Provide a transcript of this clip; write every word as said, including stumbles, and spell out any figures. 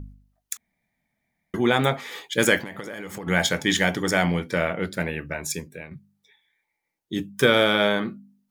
hullámnak, és ezeknek az előfordulását vizsgáltuk az elmúlt ötven évben szintén. Itt